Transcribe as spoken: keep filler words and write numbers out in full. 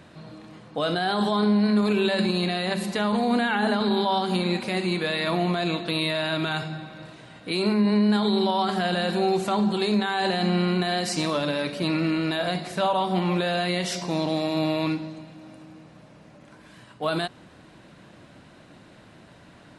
وما ظن الذين يفترون على الله الكذب يوم القيامة إن الله لذو فضل على الناس ولكن أكثرهم لا يشكرون. وما